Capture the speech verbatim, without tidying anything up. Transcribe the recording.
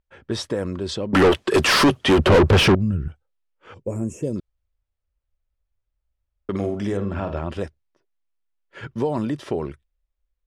bestämdes av blott ett sjuttiotal personer, och han kände förmodligen hade han rätt. Vanligt folk